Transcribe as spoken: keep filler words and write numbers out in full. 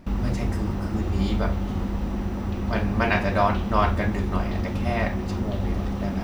ไม่ใช่คือคืนนี้แบบมันมันอาจจะนอนนอนกันดึกหน่อยแต่แค่ชั่วโมงเดียวได้ไหม